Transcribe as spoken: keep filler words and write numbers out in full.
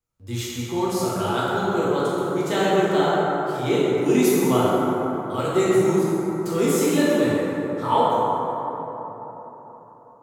दिश्टीकोण सकारात्मक करपाचो तूं विचार करता ही एक बरी सुरवात. अर्दें झूज थंयच जिखलें तुवें. हांव